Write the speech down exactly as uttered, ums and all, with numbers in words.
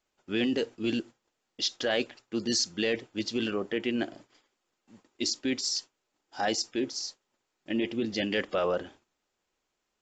wind will strike to this blade, which will rotate in speeds, high speeds, and it will generate power.